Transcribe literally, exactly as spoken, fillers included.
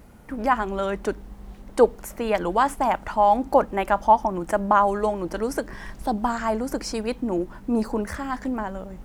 ทุกอย่างเลยจุดจุกเสียดหรือว่าแสบท้องกดในกระเพาะของหนูจะเบาลงหนูจะรู้สึกสบายรู้สึกชีวิตหนูมีคุณค่าขึ้นมาเลย